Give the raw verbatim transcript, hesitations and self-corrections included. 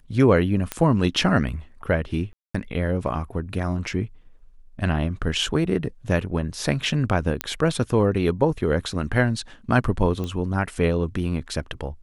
"You are uniformly charming," cried he, with an air of awkward gallantry, "and I am persuaded that when sanctioned by the express authority of both your excellent parents, my proposals will not fail of being acceptable."